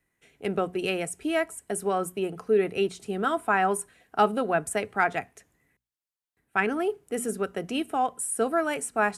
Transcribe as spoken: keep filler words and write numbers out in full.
in both the A S P X as well as the included H T M L files of the website project. Finally, this is what the default Silverlight Splash